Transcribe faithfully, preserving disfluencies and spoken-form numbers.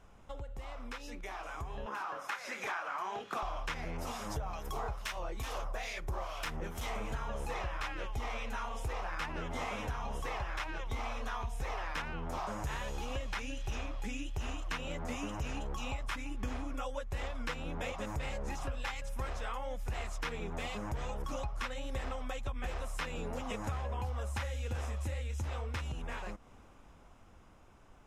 What that means? She got her own house, she got her own car. Two jobs, work hard, you a bad broad. If you ain't on, sit down. If you ain't on, sit down. If you ain't on, sit down. If you ain't on, sit down. I N D E P E N D E N T. Do you know what that mean? Baby fat, just relax, front your own flat screen. Back row, cook clean, and don't make her make a scene. When you call on a cellular, she tell you she don't need not a